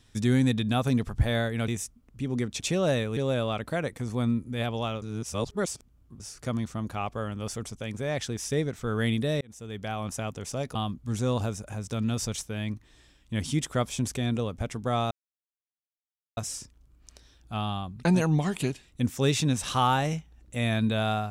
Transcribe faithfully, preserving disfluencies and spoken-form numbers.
doing. They did nothing to prepare. You know, these people give Chile, Chile a lot of credit because when they have a lot of sulfur coming from copper and those sorts of things, they actually save it for a rainy day, and so they balance out their cycle. Um, Brazil has has done no such thing. You know, huge corruption scandal at Petrobras. Um, and their market inflation is high, and uh,